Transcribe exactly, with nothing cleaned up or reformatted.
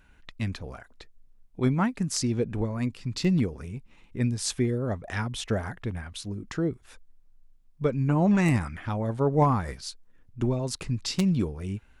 intellect. We might conceive it dwelling continually in the sphere of abstract and absolute truth. But no man, however wise, dwells continually